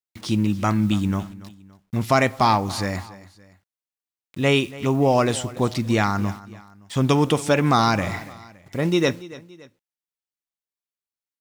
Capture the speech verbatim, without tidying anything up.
Anakin il bambino. Non fare pause. Lei lo vuole sul quotidiano. Sono dovuto fermare. Prendi del...